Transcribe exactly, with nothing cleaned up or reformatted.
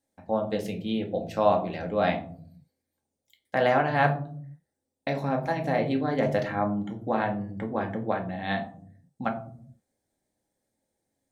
เพราะมันเป็นสิ่งที่ผมชอบอยู่แล้วด้วยแต่แล้วนะครับไอความตั้งใจที่ว่าอยากจะทำทุกวันทุกวันทุกวันนะฮะมัน